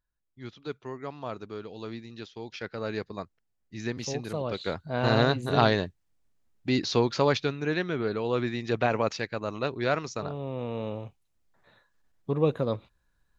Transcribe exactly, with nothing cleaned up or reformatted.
YouTube'da bir program vardı böyle olabildiğince soğuk şakalar yapılan. Soğuk İzlemişsindir Savaş. mutlaka. Hı Ha, hı, izledim. aynen. Bir soğuk savaş döndürelim mi böyle olabildiğince berbat şakalarla? Uyar mı sana? Hmm, dur bakalım.